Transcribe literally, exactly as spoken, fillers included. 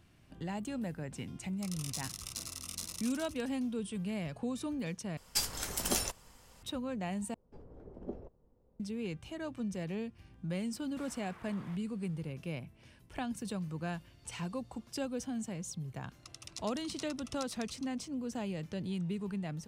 라디오 매거진 장량입니다. 유럽 여행 도중에 고속열차 총을 난사 주의 테러 분자를 맨손으로 제압한 미국인들에게 프랑스 정부가 자국 국적을 선사했습니다. 어린 시절부터 절친한 친구 사이였던 이 미국인 남성